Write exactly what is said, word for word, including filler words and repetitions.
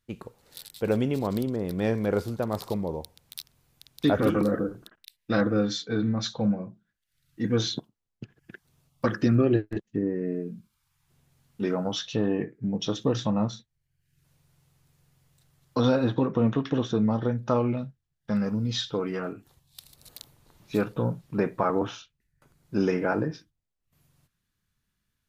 pero mínimo a mí me, me, me resulta más cómodo. Sí, ¿A claro, ti? la verdad, la verdad es, es más cómodo. Y pues partiendo de que, digamos que muchas personas, o sea, es por, por ejemplo, para usted es más rentable tener un historial, ¿cierto? De pagos legales